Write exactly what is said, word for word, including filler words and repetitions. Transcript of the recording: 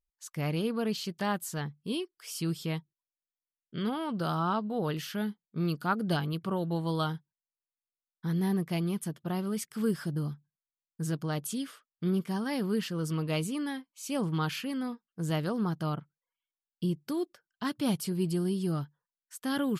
Скорей бы рассчитаться и к Ксюхе. Ну да, больше. Никогда не пробовала. Она, наконец, отправилась к выходу. Заплатив, Николай вышел из магазина, сел в машину, завёл мотор. И тут опять увидел её, старушку.